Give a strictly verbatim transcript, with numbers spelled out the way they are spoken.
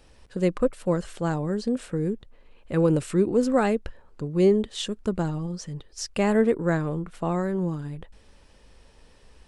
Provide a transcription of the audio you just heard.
So they put forth flowers and fruit, and when the fruit was ripe, the wind shook the boughs and scattered it round far and wide.